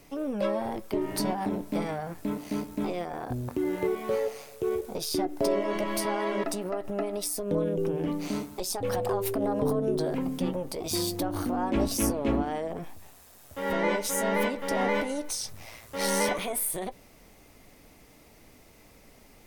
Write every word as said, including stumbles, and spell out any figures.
Dinge getan, ja, ja. Ich hab Dinge getan und die wollten mir nicht so munden. Ich hab grad aufgenommen Runde gegen dich, doch war nicht so, weil war nicht so wie der Beat. Scheiße.